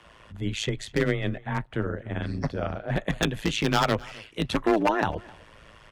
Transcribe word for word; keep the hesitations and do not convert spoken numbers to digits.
the Shakespearean actor and uh, and aficionado. It took her a while